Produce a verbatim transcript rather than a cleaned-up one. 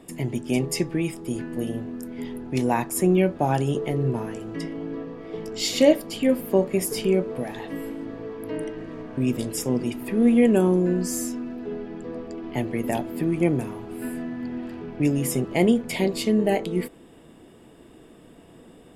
and begin to breathe deeply, relaxing your body and mind. Shift your focus to your breath. Breathe in slowly through your nose and breathe out through your mouth, releasing any tension that you feel.